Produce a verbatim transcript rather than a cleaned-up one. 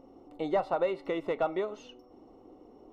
Y ya sabéis que hice cambios